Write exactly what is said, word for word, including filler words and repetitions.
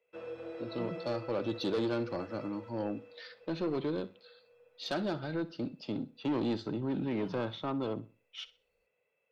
但是他后来就挤在一张床上，然后，但是我觉得想想还是挺挺挺有意思的，因为那个在山的